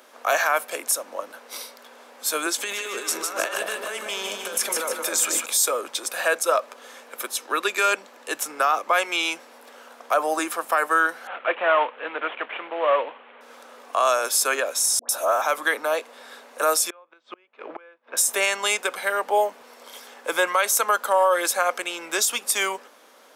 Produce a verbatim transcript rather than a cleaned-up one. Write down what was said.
I have paid someone. So this video is not edited by me. It's coming out this week. So just a heads up. If it's really good, it's not by me. I will leave her Fiverr account in the description below. Uh, so yes, uh, have a great night. And I'll see you all this week with Stanley the Parable. And then My Summer Car is happening this week too.